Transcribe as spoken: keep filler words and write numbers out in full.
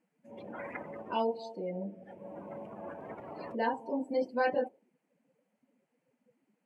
Aufstehen. Lasst uns nicht weiter